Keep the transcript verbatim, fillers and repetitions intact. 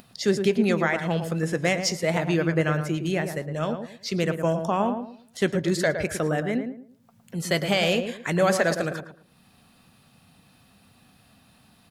She was giving me a ride home from this event. She said, have you ever been on T V? I said, no. She made a phone call to the producer at Pix eleven and said, hey, I know I said I was going to come.